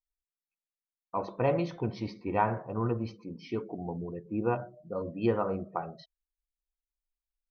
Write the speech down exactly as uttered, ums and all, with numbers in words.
Els premis consistiran en una distinció commemorativa del Dia de la Infància.